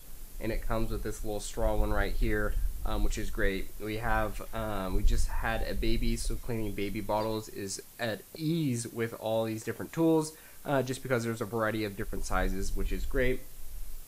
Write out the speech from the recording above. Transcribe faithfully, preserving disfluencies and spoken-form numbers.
and it comes with this little straw one right here, um, which is great. We have um, we just had a baby, so cleaning baby bottles is at ease with all these different tools, uh, just because there's a variety of different sizes, which is great.